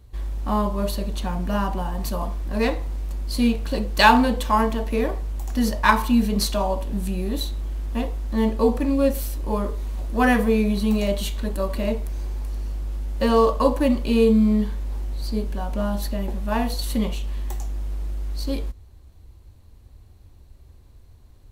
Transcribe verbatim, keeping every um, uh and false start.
oh, works like a charm, blah blah, and so on. Okay, so you click download torrent up here. This is after you've installed Views, right? And then open with, or whatever you're using, yeah, just click OK. It'll open in, see, blah blah, scanning for virus, finished. See,